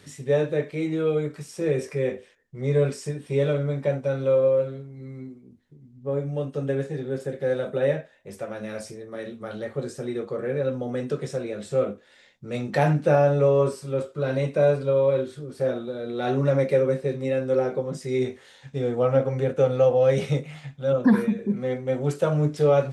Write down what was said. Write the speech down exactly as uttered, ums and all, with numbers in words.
Felicidad de aquello, yo qué sé, es que miro el ci- cielo, a mí me encantan los... mm, Voy un montón de veces y vivo cerca de la playa. Esta mañana, sin ir más más lejos, he salido a correr al momento que salía el sol. Me encantan los, los planetas, lo, el- o sea, la la luna me quedo a veces mirándola como si, digo, igual me convierto en lobo ahí. No, que me, me gusta mucho